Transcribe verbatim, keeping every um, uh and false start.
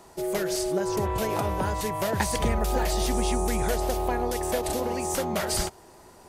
First, let's roleplay our lives reversed. As the camera flashes, you as you rehearse the final exhale, totally submersed.